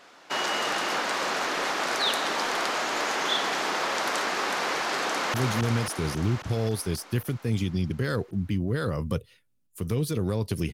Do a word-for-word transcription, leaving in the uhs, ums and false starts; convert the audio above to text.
Limits, there's loopholes, there's different things you need to bear, be aware of. But for those that are relatively